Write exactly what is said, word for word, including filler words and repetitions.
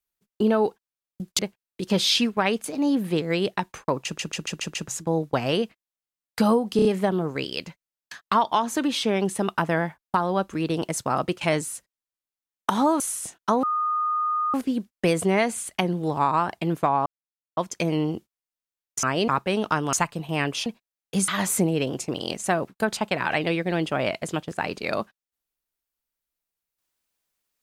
you know, because she writes in a very approachable way, go give them a read. I'll also be sharing some other follow-up reading as well, because all of, all of the business and law involved in shopping online secondhand is fascinating to me. So go check it out. I know you're going to enjoy it as much as I do.